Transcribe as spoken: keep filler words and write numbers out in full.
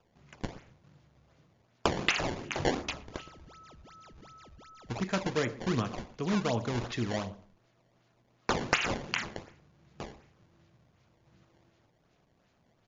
If you cut the brake too much, the wind ball goes too long.